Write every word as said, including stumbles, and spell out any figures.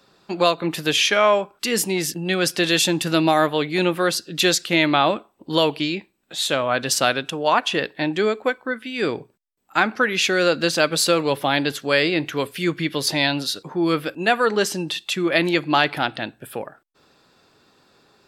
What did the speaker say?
Welcome to the show. Disney's newest addition to the Marvel Universe just came out, Loki, so I decided to watch it and do a quick review. I'm pretty sure that this episode will find its way into a few people's hands who have never listened to any of my content before.